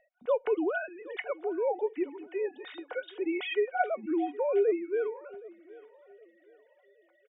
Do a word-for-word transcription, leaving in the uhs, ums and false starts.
Dopo due anni il capoluogo piemontese si trasferisce alla Blue Volley Verona.